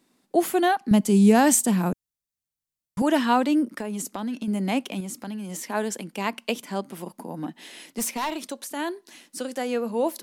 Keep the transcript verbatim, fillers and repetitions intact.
Oefenen met de juiste houding. Goede houding kan je spanning in de nek en je spanning in je schouders en kaak echt helpen voorkomen. Dus ga rechtop staan. Zorg dat je hoofd